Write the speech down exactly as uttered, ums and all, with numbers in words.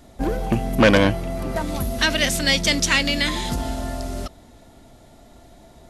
ไม่นะไงอาเวรสไนจันชัยนี่นะ